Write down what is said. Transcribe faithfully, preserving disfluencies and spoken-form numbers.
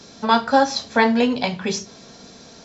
Marcus, Franklin, and Chris.